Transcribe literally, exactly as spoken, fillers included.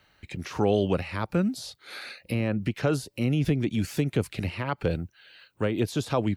control what happens. And because anything that you think of can happen, right? It's just how we